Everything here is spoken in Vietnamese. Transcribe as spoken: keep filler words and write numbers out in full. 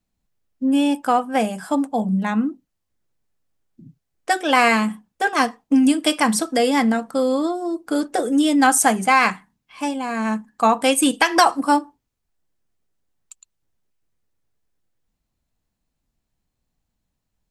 Nghe có vẻ không ổn lắm. Tức là tức là những cái cảm xúc đấy là nó cứ cứ tự nhiên nó xảy ra à? Hay là có cái gì tác động không?